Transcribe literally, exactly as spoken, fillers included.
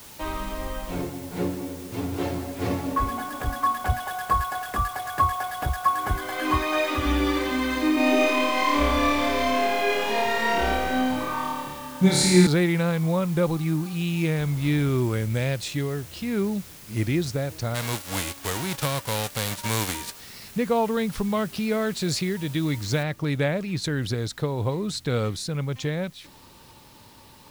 This is eighty-nine point one W E M U, and that's your cue. It is that time of week where we talk all things movies. Nick Aldering from Marquee Arts is here to do exactly that. He serves as co-host of Cinema Chat.